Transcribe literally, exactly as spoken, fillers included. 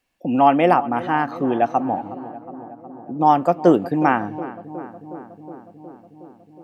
ผมนอนไม่หลับมา ห้า คืนแล้วครับหมอ นอนก็ตื่นขึ้นมา